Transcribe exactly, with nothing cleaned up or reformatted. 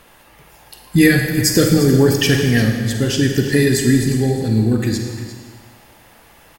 Yeah, it's definitely worth checking out, especially if the pay is reasonable and the work is